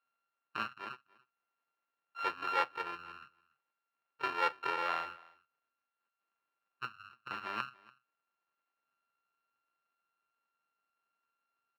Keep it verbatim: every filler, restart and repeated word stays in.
Mm-hmm. Pas juga pun peraturan. Mm-hmm.